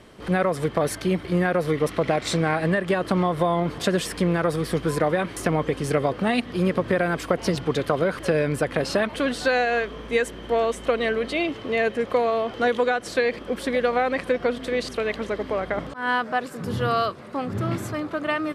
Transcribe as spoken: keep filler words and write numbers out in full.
Na rozwój Polski i na rozwój gospodarczy, na energię atomową, przede wszystkim na rozwój służby zdrowia, systemu opieki zdrowotnej i nie popiera na przykład cięć budżetowych w tym zakresie. Czuć, że jest po stronie ludzi, nie tylko najbogatszych, uprzywilejowanych, tylko rzeczywiście po stronie każdego Polaka. Ma bardzo dużo punktów w swoim programie.